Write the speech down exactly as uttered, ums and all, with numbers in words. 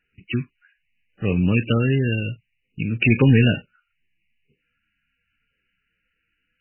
chút, rồi mới tới uh, những kia, có nghĩa là